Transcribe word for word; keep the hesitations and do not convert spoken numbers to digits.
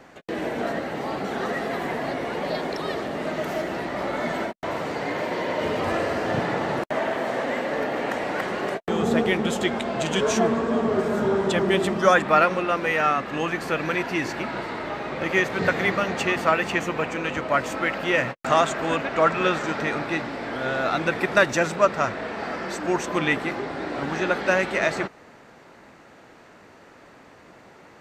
Second district jiu-jitsu championship जो आज बारामूला में यहाँ क्लोजिंग सेरेमनी थी इसकी, देखिए इसमें तकरीबन छः साढ़े छः सौ बच्चों ने जो पार्टिसिपेट किया है। खास तौर टॉडलर्स जो थे उनके अंदर कितना जज्बा था स्पोर्ट्स को लेके, मुझे लगता है कि ऐसे